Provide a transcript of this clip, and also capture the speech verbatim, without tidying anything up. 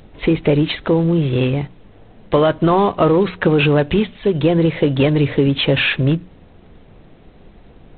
Всеисторического музея. Полотно русского живописца Генриха Генриховича Шмидта